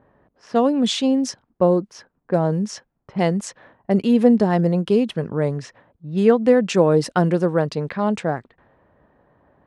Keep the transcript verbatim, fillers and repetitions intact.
Sewing machines, boats, guns, tents, and even diamond engagement rings yield their joys under the renting contract.